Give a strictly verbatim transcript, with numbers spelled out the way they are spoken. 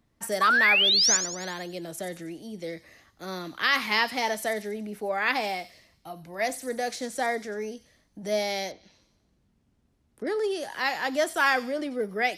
I said, I'm not really trying to run out and get no surgery either. Um, I have had a surgery before. I had a breast reduction surgery that really, I, I guess I really regret